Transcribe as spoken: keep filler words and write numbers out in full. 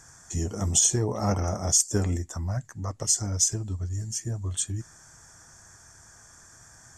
Tir, amb seu ara a Sterlitamak, va passar a ser d'obediència bolxevic.